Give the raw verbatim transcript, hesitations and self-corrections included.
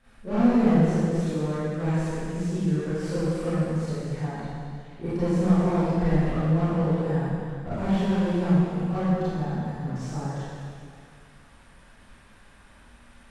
One man, said Mister Lorry, grasping his eager but so firm and steady hand, it does not all depend on one old man, but I should have a young and ardent man at my side.